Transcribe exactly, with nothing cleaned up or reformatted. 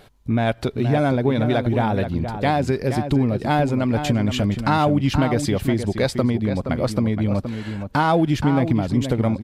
Mert, Mert jelenleg olyan a világ, hogy rálegyint. Rá ez, ez egy túl nagy, á, ezzel nem lehet csinálni semmit. Á, úgyis megeszi a Facebook ezt a médiumot, meg azt a médiumot. Á, úgyis mindenki már az Instagram,